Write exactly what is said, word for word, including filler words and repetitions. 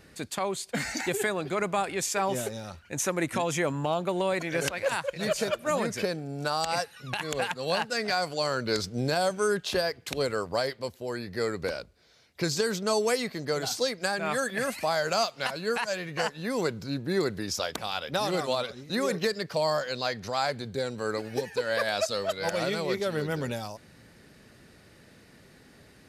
It's a toast. You're feeling good about yourself. Yeah, yeah. And somebody calls you a mongoloid, and you're just like, ah, you, can, ruins you it. cannot do it. The one thing I've learned is never check Twitter right before you go to bed. Because there's no way you can go to sleep. Now no. you're you're fired up now. You're ready to go. You would you would be psychotic. No, you would no, want no. It. You would get in a car and like drive to Denver to whoop their ass over there. Oh, but you, you got to remember now.